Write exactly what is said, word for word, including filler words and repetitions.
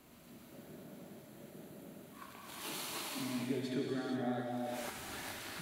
And he goes to a ground rock.